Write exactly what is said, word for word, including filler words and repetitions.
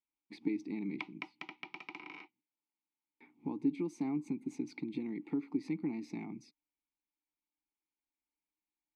text-based animations. While digital sound synthesis can generate perfectly synchronized sounds,